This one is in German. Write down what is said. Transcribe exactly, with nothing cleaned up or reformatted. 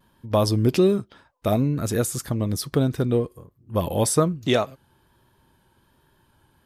war so mittel. Dann, als erstes kam dann eine Super Nintendo, war awesome. Ja.